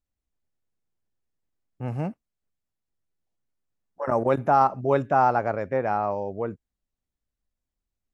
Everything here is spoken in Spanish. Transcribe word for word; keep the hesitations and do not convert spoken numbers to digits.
Ujú. Bueno, vuelta, vuelta a la carretera o vuelta.